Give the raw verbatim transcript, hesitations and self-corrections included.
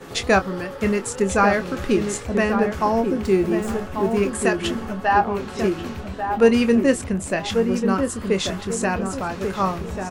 government in its desire for peace abandoned all the duties with the exception of that on tea, but even this concession was not sufficient to satisfy the cause.